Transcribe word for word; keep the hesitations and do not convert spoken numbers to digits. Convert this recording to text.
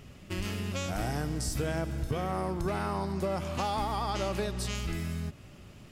and step around the heart of it.